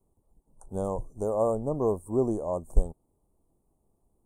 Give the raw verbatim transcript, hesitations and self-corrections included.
Now, there are a number of really odd things